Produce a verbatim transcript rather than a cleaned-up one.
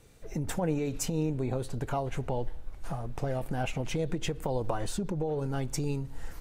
In twenty eighteen, we hosted the College Football uh, Playoff National Championship, followed by a Super Bowl in nineteen.